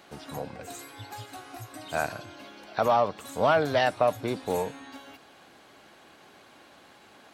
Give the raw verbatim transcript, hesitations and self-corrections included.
movement. Uh, about one lakh of people